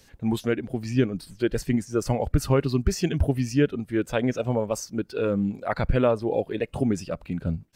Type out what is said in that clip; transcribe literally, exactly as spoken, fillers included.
dann mussten wir halt improvisieren und deswegen ist dieser Song auch bis heute so ein bisschen improvisiert und wir zeigen jetzt einfach mal, was mit ähm, A Cappella so auch elektromäßig abgehen kann.